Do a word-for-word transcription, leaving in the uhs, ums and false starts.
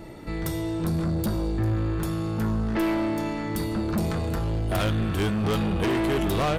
And in the naked light